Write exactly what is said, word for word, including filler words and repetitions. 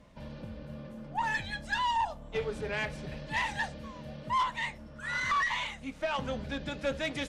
What did you do? It was an accident. Jesus fucking Christ! He fell. The, the, the, the thing just